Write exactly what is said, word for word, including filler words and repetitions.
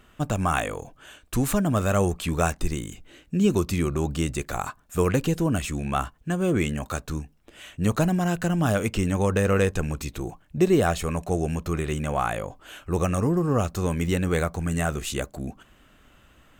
Matamayo, tufa na madharau ukiuga atiri, niĩ gũtirĩ ũndũ ũngĩnjĩka, thondeketwo na cuma, na we wĩ nyoka tu. Nyoka na marakara mayo ĩkĩnyogonda ĩrorete mũtitũ, ndĩrĩ yaconoka ũguo mũtũrĩre-inĩ wayo. Rũgano rũrũ rũratũthomithia nĩ wega kũmenya thũ ciaku.